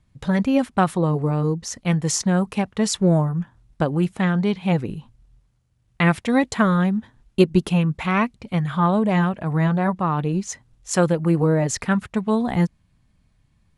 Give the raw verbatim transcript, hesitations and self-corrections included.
Plenty of buffalo robes, and the snow kept us warm, but we found it heavy. After a time, it became packed and hollowed out around our bodies so that we were as comfortable as